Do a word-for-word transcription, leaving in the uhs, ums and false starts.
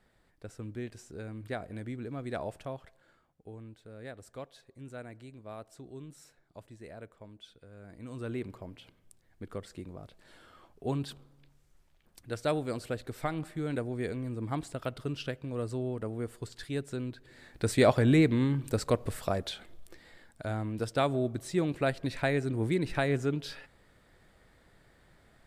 Das ist so ein Bild, das ähm, ja, in der Bibel immer wieder auftaucht. Und äh, ja, dass Gott in seiner Gegenwart zu uns auf diese Erde kommt, äh, in unser Leben kommt, mit Gottes Gegenwart. Und dass da, wo wir uns vielleicht gefangen fühlen, da, wo wir irgendwie in so einem Hamsterrad drinstecken oder so, da, wo wir frustriert sind, dass wir auch erleben, dass Gott befreit. Ähm, dass da, wo Beziehungen vielleicht nicht heil sind, wo wir nicht heil sind,